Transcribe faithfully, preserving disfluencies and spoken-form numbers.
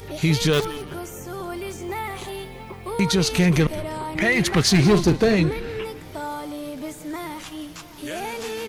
He's just he just can't get page. But see, here's the thing.